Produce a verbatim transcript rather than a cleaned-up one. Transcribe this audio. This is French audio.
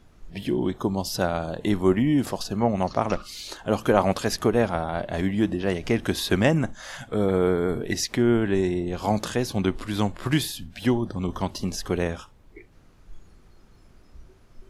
bio et comment ça évolue, forcément on en parle alors que la rentrée scolaire a, a eu lieu déjà il y a quelques semaines. Euh, est-ce que les rentrées sont de plus en plus bio dans nos cantines scolaires ?